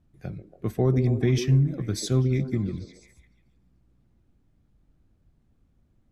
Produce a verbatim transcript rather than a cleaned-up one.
them before the invasion of the Soviet Union.